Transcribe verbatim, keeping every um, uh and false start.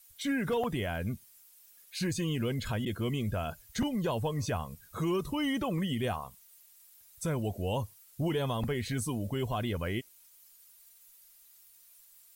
制高点，是新一轮产业革命的重要方向和推动力量。在我国，物联网被“十四五”规划列为